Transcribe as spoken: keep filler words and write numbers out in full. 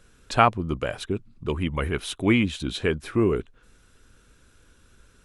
top of the basket, though he might have squeezed his head through it.